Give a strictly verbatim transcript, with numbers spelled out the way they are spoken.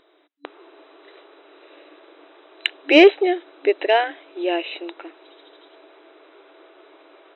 песня Петра Ященко.